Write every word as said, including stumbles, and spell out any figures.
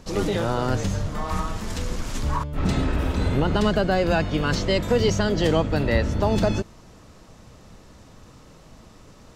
いきます。またまただいぶ空きましてくじさんじゅうろっぷんです。とんかつ